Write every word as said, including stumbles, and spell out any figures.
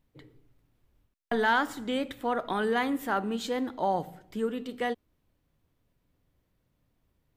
The last date for online submission of theoretical